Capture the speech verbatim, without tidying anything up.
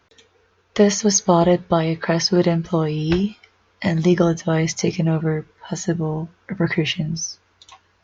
This was spotted by a Crestwood employee, and legal advice taken over possible repercussions.